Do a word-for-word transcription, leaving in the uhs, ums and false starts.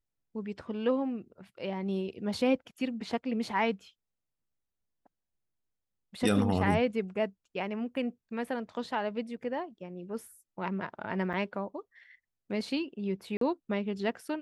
وبيدخل لهم ف- يعني مشاهد كتير بشكل مش عادي، يا بشكل مش نهاري. عادي بجد. يعني ممكن مثلا تخش على فيديو كده، يعني بص وأما- انا معاك اهو، ماشي، يوتيوب مايكل جاكسون